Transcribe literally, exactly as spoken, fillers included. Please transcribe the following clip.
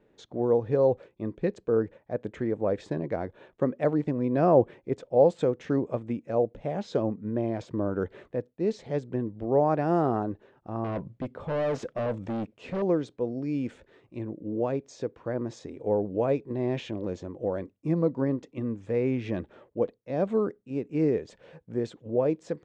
Squirrel Hill in Pittsburgh at the Tree of Life Synagogue. From everything we know, it's also true of the El Paso mass murder, that this has been brought on uh, because of the killer's belief in white supremacy or white nationalism or an immigrant invasion. Whatever it is, this white supremacy